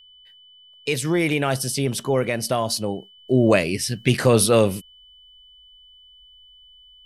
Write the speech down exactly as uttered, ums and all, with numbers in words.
it's really nice to see him score against Arsenal always because of